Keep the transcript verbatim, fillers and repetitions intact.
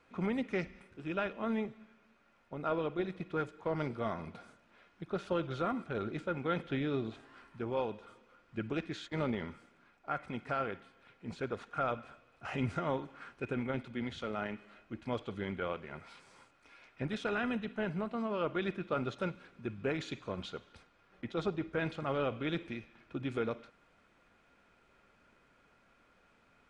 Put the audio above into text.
Communicate rely only on our ability to have common ground. Because, for example, if I'm going to use the word, the British synonym, acne carrot, instead of cab, I know that I'm going to be misaligned with most of you in the audience. And this alignment depends not on our ability to understand the basic concept. It also depends on our ability to develop